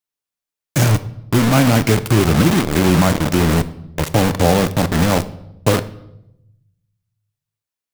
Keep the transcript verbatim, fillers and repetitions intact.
And we might not get to it immediately. We might be doing a phone call or something else. But